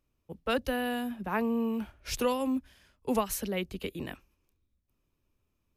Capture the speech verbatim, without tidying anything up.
Böden, Wänge, Strom und Wasserleitungen rein.